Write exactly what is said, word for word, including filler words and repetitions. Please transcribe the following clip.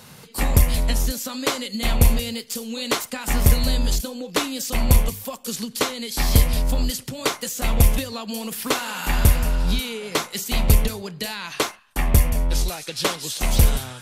And since I'm in it now, I'm in it to win it. Sky's the limits, no more being some motherfuckers lieutenant shit. From this point, that's how I feel, I wanna fly. Yeah, it's either do or die. It's like a jungle sometimes.